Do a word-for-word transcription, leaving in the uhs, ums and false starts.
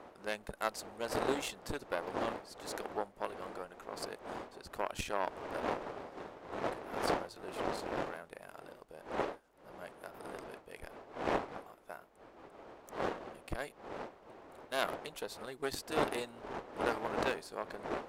then can add some resolution to the bevel. It's just got one polygon going across it, so it's quite a sharp bevel. You can add some resolution, just round it out a little bit and make that a little bit bigger, like that. Okay. Now, interestingly, we're still in whatever I want to do, so I can